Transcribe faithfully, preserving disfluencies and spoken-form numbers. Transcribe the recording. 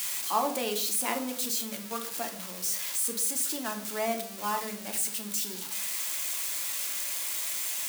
All day she sat in the kitchen and worked buttonholes, subsisting on bread and water and Mexican tea.